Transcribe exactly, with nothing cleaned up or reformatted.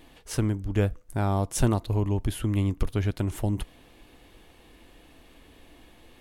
se mi bude cena toho dluhopisu měnit, protože ten fond